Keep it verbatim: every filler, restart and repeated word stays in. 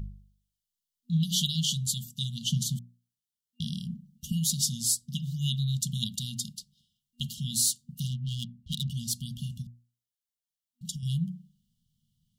machinations of the election sort of, uh, processes that really need to be updated because they were put in place by people at the time.